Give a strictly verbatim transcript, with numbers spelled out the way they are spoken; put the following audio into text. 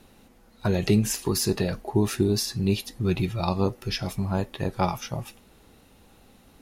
Allerdings wusste der Kurfürst nichts über die wahre Beschaffenheit der Grafschaft.